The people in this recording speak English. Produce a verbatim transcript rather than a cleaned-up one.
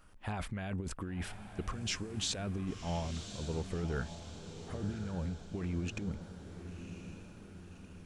Half mad with grief, the prince rode sadly on a little further, hardly knowing what he was doing.